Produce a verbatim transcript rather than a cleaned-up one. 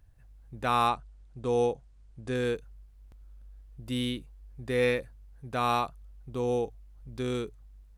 だ、ど、で、di, de, da, do, de